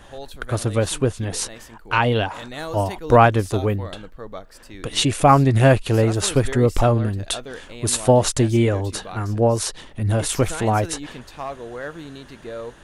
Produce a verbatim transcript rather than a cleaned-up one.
because of her swiftness, Ayla, or Bride of the Wind. But she found in Hercules a swifter opponent, was forced to yield, and was, in her swift flight,